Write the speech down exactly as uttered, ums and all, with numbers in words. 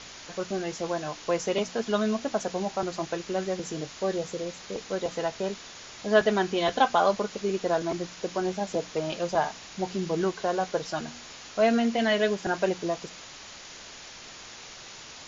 porque uno dice, bueno, puede ser esto, es lo mismo que pasa como cuando son películas de asesinos, podría ser este, podría ser aquel, o sea, te mantiene atrapado porque literalmente te pones a hacerte, o sea, como que involucra a la persona. Obviamente a nadie le gusta una película que